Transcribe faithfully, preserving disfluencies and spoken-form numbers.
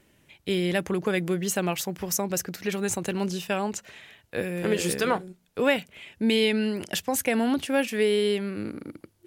Et là, pour le coup, avec Bobby, ça marche cent pour cent parce que toutes les journées sont tellement différentes. Euh, mais justement. Euh, ouais. Mais euh, je pense qu'à un moment, tu vois, je vais...